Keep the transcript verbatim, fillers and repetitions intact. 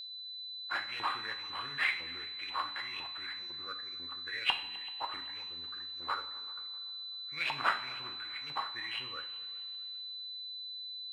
Сидящий рядом женщина в легких кутеях тряхнула белокрылыми кудряшками, укрепленными крупной заколкой. Важно себя в руках, не переживать.